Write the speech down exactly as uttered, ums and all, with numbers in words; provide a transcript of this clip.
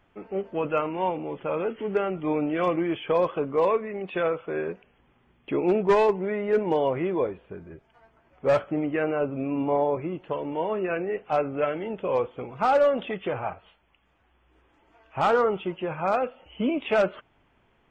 اون قدما معتقد بودن دنیا روی شاخ گاوی میچرخه که اون گاو روی یه ماهی وایستده. وقتی میگن از ماهی تا ماه یعنی از زمین تا آسمون، هر آنچه که هست، هر آنچه که هست هیچ از